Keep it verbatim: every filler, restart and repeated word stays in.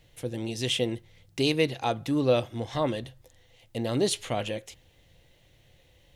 for the musician David Abdullah Muhammad, and on this project,